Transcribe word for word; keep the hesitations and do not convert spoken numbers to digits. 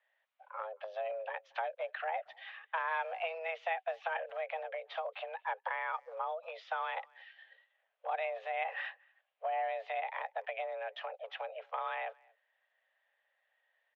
I presume that's totally correct. Um, in this episode, we're going to be talking about multi-site. What is it? Where is it at the beginning of twenty twenty-five?